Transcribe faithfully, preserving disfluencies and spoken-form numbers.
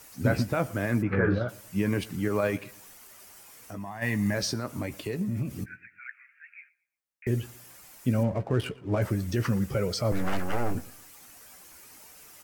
That's mm-hmm. tough, man, because yeah, yeah. you understand, you're like, am I messing up my kid? Mm-hmm. Kid, you know, of course, life was different. We played outside.